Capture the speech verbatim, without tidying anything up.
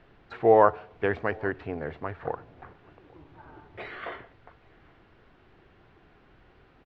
four, there's my thirteen, there's my four.